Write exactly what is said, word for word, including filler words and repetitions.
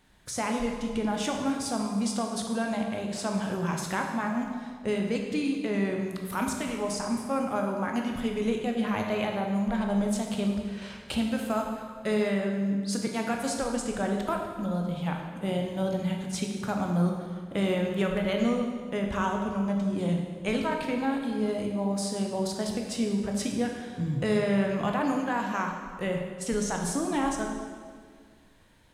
Særligt de generationer, som vi står på skuldrene af, som jo har skabt mange øh, vigtige øh, fremskridt i vores samfund, og jo mange af de privilegier, vi har i dag, er der nogen, der har været med til at kæmpe, kæmpe for. Øh, så det, jeg kan godt forstå, hvis det gør lidt ondt noget af det her, øh, noget af den her kritik kommer med. Øh, vi har jo blandt andet øh, peget på nogle af de øh, ældre kvinder i, øh, i vores, øh, vores respektive partier, mm. øh, og der er nogen, der har øh, stillet sig ved siden af os,